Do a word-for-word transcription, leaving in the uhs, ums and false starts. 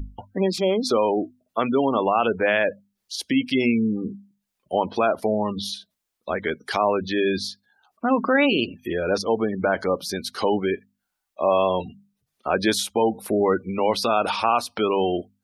Mm-hmm. So I'm doing a lot of that, speaking on platforms like at colleges. Oh, great. Yeah, that's opening back up since COVID. Um, I just spoke for Northside Hospital